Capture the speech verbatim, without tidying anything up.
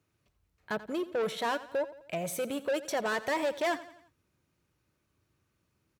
अपनी पोशाक को ऐसे भी कोई चबाता है क्या?